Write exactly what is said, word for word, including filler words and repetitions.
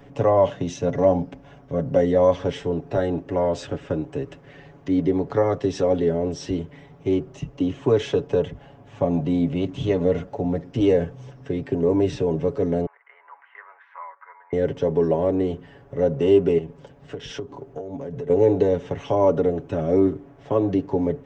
tragiese ramp wat by Jagersfontein plaasgevind het. Die Demokratiese Alliansie het die voorsitter van die wetgewer komitee vir ekonomiese ontwikkeling en omgewingsake, meneer Jabulani Radebe, versoek om 'n dringende vergadering te hou van die komitee